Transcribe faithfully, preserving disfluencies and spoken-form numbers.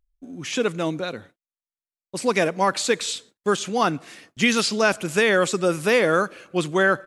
should have known better. Let's look at it. Mark six, verse one. Jesus left there, so the there was where